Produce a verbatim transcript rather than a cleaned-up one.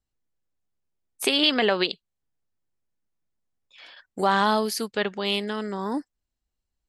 Sí, me lo vi. Wow, súper bueno, ¿no?